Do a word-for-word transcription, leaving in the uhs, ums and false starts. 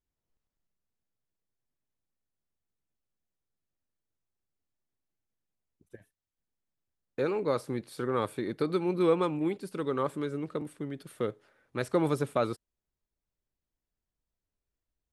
Eu não gosto muito de estrogonofe. Todo mundo ama muito estrogonofe, mas eu nunca fui muito fã. Mas como você faz?